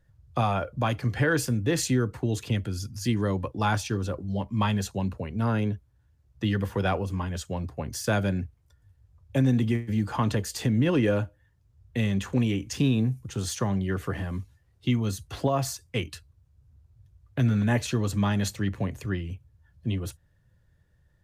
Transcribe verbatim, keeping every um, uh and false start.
Uh, by comparison, this year Pools Camp is zero, but last year was at one, minus one point nine. The year before that was minus one point seven. And then to give you context, Tim Melia in twenty eighteen, which was a strong year for him, he was plus eight. And then the next year was minus three point three. And he was